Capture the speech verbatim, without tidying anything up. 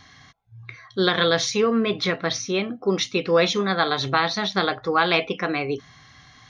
La relació metge-pacient constitueix una de les bases de l'actual ètica mèdica.